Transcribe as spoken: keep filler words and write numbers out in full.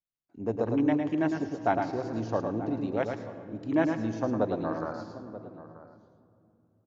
Determina quines substàncies li són nutritives i quines li són verinoses.